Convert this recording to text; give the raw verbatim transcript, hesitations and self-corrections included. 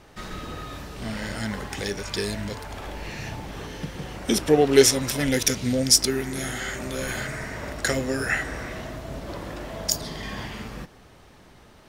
I, I never played that game, but it's probably something like that monster in the, in the cover.